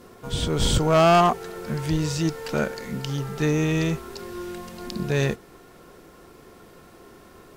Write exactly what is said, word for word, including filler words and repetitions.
Ce soir, visite guidée des